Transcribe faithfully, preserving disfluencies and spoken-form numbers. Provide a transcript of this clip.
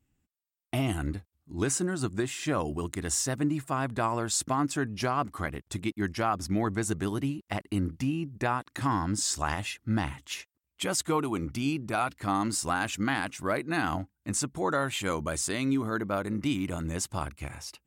And listeners of this show will get a seventy-five dollars sponsored job credit to get your jobs more visibility at Indeed.com slash match. Just go to Indeed.com slash match right now and support our show by saying you heard about Indeed on this podcast.